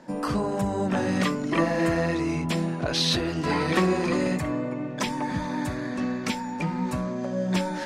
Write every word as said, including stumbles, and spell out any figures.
come ieri a scegliere